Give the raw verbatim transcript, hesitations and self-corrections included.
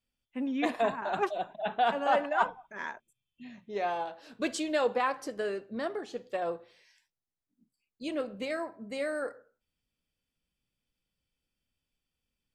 And you have. And I love that. Yeah. But, you know, back to the membership, though, you know, they're, they're,